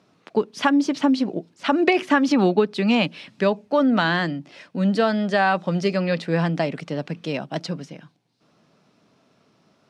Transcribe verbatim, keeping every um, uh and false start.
삼십, 삼십오, 삼백삼십오 곳 중에 몇 곳만 운전자 범죄 경력을 조회한다 이렇게 대답할게요. 맞춰보세요.